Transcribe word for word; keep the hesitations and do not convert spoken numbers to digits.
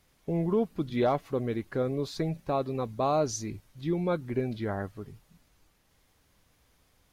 Um grupo de afro-americanos sentado na base de uma grande árvore.